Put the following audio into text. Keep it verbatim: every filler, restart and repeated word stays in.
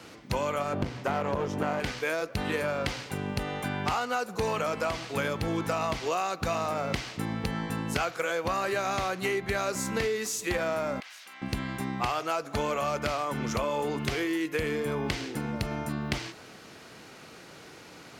Город в дорожной петле, а над городом плывут облака, закрывая небесный свет, а над городом желтый дым.